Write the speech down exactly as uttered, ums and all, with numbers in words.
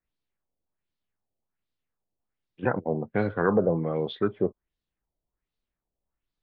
لا، ما هو مكنسة الكهرباء لو ما وصلتش